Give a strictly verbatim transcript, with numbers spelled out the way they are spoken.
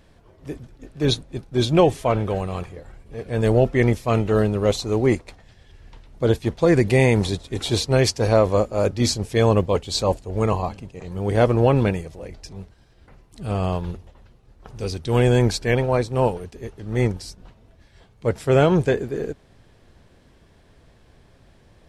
th- there's it, there's no fun going on here, and there won't be any fun during the rest of the week. But if you play the games, it, it's just nice to have a, a decent feeling about yourself to win a hockey game, and we haven't won many of late. And, um, does it do anything standing-wise? No, it, it, it means. But for them, they, they,